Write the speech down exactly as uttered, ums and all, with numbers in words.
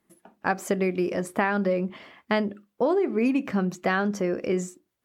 absolutely astounding. And all it really comes down to is